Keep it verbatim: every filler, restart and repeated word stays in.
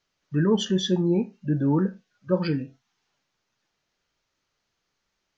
de Lons-le-Saunier, de Dole, d'Orgelet.